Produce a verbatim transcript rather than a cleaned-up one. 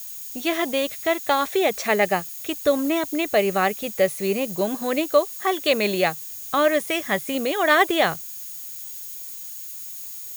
यह देखकर काफ़ी अच्छा लगा कि तुमने अपने परिवार की तस्वीरें गुम होने को हल्के में लिया और उसे हँसी में उड़ा दिया।